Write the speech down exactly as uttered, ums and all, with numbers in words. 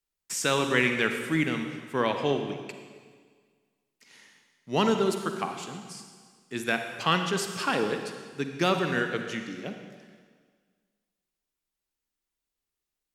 celebrating their freedom for a whole week. One of those precautions is that Pontius Pilate, the governor of Judea,